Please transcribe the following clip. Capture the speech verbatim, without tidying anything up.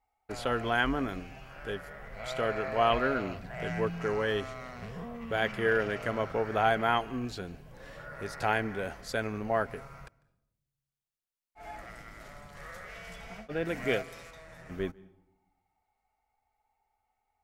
They started lambing, and they've started at Wilder, and they've worked their way back here, and they come up over the high mountains, and it's time to send them to the market. They look good.